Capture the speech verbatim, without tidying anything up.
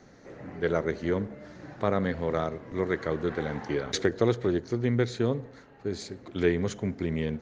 de la región para mejorar los recaudos de la entidad. Respecto a los proyectos de inversión, pues le dimos cumplimiento